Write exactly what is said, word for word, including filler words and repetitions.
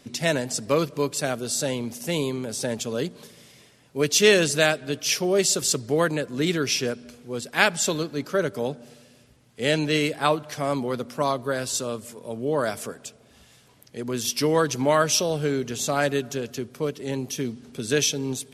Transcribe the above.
tenets. Both books have the same theme, essentially, which is that the choice of subordinate leadership was absolutely critical in the outcome or the progress of a war effort. It was George Marshall who decided to, to put into positions